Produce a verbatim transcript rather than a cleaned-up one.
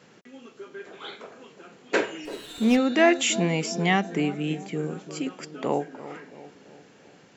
неудачные снятые видео тик ток